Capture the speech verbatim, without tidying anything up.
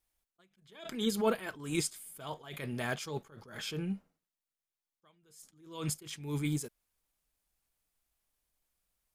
Like, the Japanese one at least felt like a natural progression from the Lilo and Stitch movies.